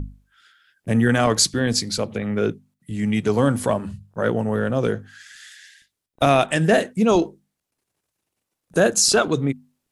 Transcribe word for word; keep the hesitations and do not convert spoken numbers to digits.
and you're now experiencing something that you need to learn from, right, one way or another. Uh, and that, you know, that set with me